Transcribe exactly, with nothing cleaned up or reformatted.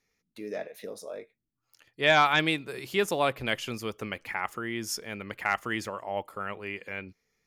do that, it feels like. Yeah, I mean, he has a lot of connections with the McCaffreys, and the McCaffreys are all currently in